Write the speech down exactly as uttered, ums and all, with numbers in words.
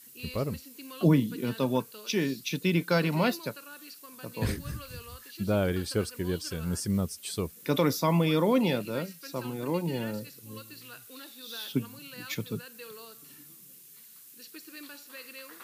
И Ой, это вот четыре ка ремастер, который... Да, режиссерская версия на семнадцать часов. Который самая ирония, да? Самая ирония... Суть... Что-то...